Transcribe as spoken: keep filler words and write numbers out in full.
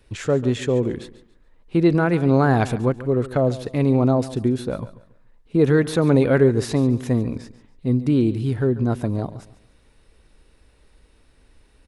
and shrugged his shoulders. He did not even laugh at what would have caused anyone else to do so. He had heard so many utter the same things. Indeed, he heard nothing else.